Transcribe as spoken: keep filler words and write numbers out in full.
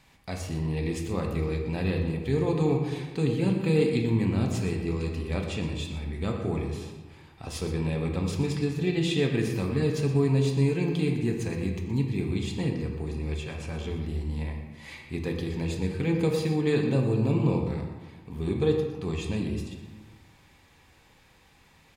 осенняя листва делает наряднее природу, то яркая иллюминация делает ярче ночной мегаполис. Особенное в этом смысле зрелище представляют собой ночные рынки, где царит непривычное для позднего часа оживление. И таких ночных рынков в Сеуле довольно много. Выбрать точно есть.